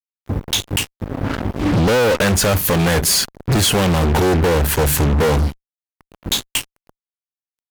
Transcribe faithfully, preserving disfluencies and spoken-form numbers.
Ball enter for net. This one na goal ball for football.